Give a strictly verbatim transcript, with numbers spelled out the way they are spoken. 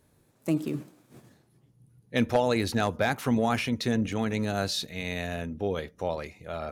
Thank you. And Paulie is now back from Washington joining us. And boy, Paulie, uh,